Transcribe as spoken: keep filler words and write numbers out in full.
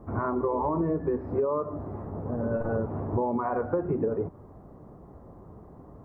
همراهان بسیار با معرفتی داریم.